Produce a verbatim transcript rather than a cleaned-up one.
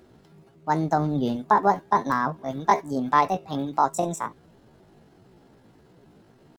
運動員不屈不撓、永不言敗的拼搏精神